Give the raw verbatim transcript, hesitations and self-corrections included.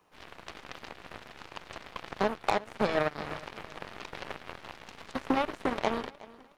And exhaling. Just noticing any